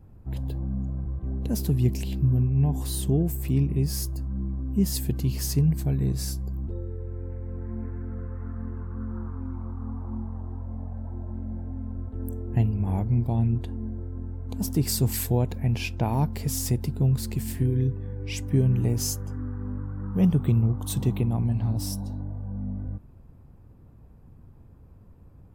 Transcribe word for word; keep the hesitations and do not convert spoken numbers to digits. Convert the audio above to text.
dass du wirklich nur noch so viel isst, wie es für dich sinnvoll ist. Ein Magenband, das dich sofort ein starkes Sättigungsgefühl spüren lässt, wenn du genug zu dir genommen hast.